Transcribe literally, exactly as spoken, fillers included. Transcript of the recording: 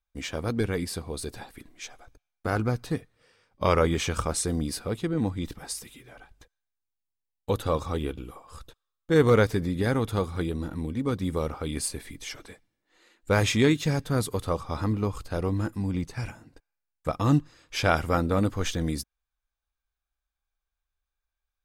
می شود به رئیس حوزه تحویل می شود. و البته آرایش خاص میزها که به محیط بستگی دارد. اتاقهای لخت. به عبارت دیگر اتاقهای معمولی با دیوارهای سفید شده و اشیایی که حتی از اتاقها هم لخت‌تر و معمولی ترند و آن شهروندان پشت میز